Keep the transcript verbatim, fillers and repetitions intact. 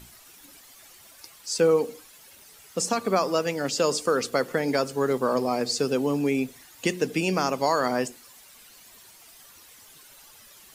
So let's talk about loving ourselves first by praying God's word over our lives so that when we get the beam out of our eyes,